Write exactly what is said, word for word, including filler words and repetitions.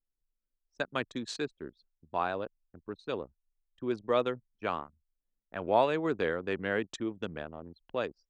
sent my two sisters, Violet and Priscilla, to his brother John, and while they were there, they married two of the men on his place.